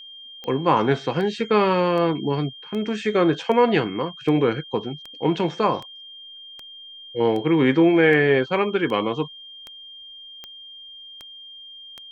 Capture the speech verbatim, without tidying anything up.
얼마 안 했어. 한 시간, 뭐, 한, 한두 시간에 천 원이었나? 그 정도에 했거든. 엄청 싸. 어, 그리고 이 동네에 사람들이 많아서